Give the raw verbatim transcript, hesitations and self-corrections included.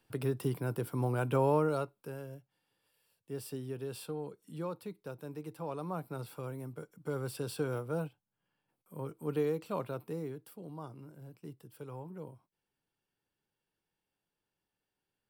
kritiken att det är för många dagar, att eh, det är si och det är så. Jag tyckte att den digitala marknadsföringen be- behöver ses över. Och, och det är klart att det är ju två man, ett litet förlag då.